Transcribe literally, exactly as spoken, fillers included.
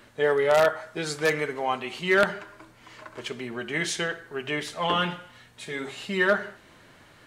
There we are. This is then going to go on to here, which will be reducer, reduced on to here.